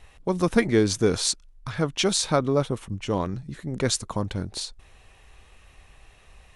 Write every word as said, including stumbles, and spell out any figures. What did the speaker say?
Well, the thing is this. I have just had a letter from John. You can guess the contents.